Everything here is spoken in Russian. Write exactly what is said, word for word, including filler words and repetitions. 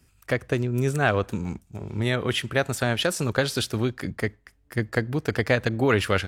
как-то, не, не знаю, вот мне очень приятно с вами общаться, но кажется, что вы как, как, как будто какая-то горечь в ваших